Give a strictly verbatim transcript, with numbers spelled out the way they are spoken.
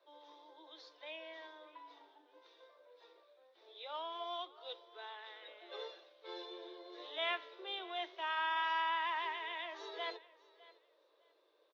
Lose them, your goodbye left me with eyes that